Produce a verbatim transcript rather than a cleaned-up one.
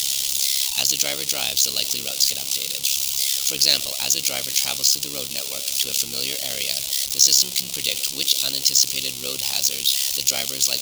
As the driver drives, the likely routes get updated. For example, as a driver travels through the road network to a familiar area, the system can predict which unanticipated road hazards the driver is likely